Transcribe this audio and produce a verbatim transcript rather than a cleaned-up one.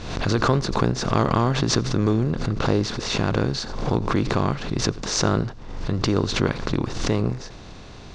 As a consequence, our art is of the moon and plays with shadows, while Greek art is of the sun and deals directly with things.